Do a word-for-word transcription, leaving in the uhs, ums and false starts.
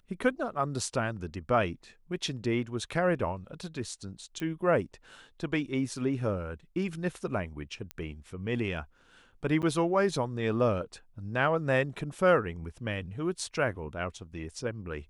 He could not understand the debate, which indeed was carried on at a distance too great to be easily heard, even if the language had been familiar. But he was always on the alert, and now and then conferring with men who had straggled out of the assembly.